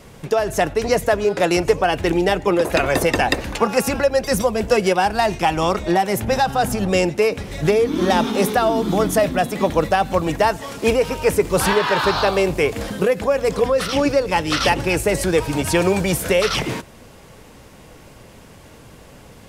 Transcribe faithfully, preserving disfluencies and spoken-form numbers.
El sartén ya está bien caliente para terminar con nuestra receta, porque simplemente es momento de llevarla al calor, la despega fácilmente de la, esta bolsa de plástico cortada por mitad y deje que se cocine perfectamente. Recuerde, como es muy delgadita, que esa es su definición, un bistec,